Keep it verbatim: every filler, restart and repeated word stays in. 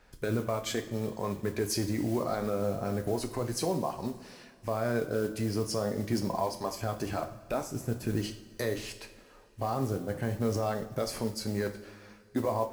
Bällebad schicken und mit der C D U eine, eine große Koalition machen, weil äh, die sozusagen in diesem Ausmaß fertig haben. Das ist natürlich echt Wahnsinn. Da kann ich nur sagen, das funktioniert überhaupt